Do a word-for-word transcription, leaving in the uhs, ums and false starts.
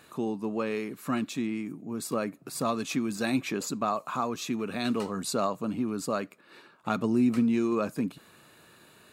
Cool, the way Frenchie was like, saw that she was anxious about how she would handle herself, and he was like, I believe in you. I think